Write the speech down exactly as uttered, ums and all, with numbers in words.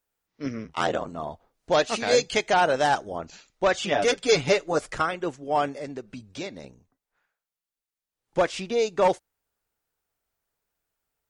Mm-hmm. I don't know. But she okay. did kick out of that one. But she yeah, did but... get hit with kind of one in the beginning. But she did go